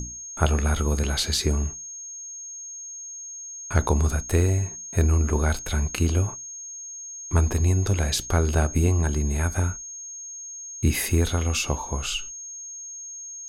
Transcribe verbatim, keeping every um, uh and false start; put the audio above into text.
a lo largo de la sesión. Acomódate en un lugar tranquilo, manteniendo la espalda bien alineada y cierra los ojos.